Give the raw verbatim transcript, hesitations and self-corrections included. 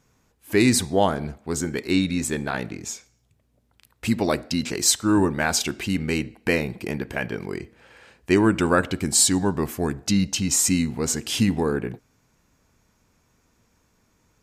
Phase one was in the eighties and nineties. People like D J Screw and Master P made bank independently. They were direct-to-consumer before D T C was a keyword.